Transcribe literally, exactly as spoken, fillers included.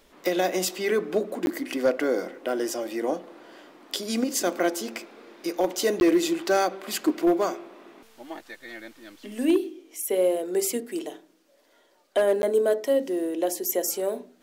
Elle a inspiré beaucoup de cultivateurs dans les environs qui imitent sa pratique et obtiennent des résultats plus que probants. Lui, c'est M. Kwila, un animateur de l'association